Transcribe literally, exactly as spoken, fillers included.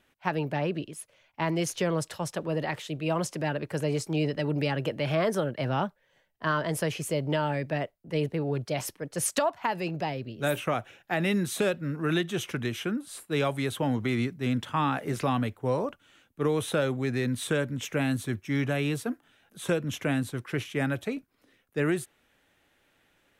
having babies. And this journalist tossed up whether to actually be honest about it because they just knew that they wouldn't be able to get their hands on it ever. Uh, and so she said no, but these people were desperate to stop having babies. That's right. And in certain religious traditions, the obvious one would be the, the entire Islamic world, but also within certain strands of Judaism, certain strands of Christianity, there is